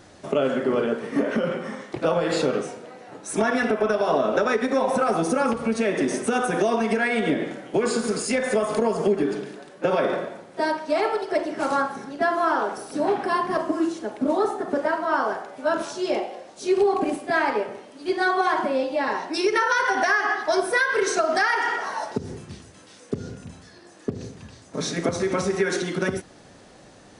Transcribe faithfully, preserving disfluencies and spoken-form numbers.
Правильно говорят. Давай еще раз. С момента подавала. Давай бегом, сразу, сразу включайтесь. Цаца, главной героини. Больше всех с вас спрос будет. Давай. Так, я ему никаких авансов не давала. Все как обычно, просто подавала. И вообще, чего пристали? Не виноватая я. Не виновата, да? Он сам пришел, да? Пошли, пошли, пошли, девочки, никуда не...